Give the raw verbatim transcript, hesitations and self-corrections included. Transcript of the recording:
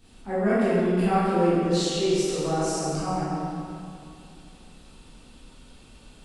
I reckon you calculated this chase to last some time.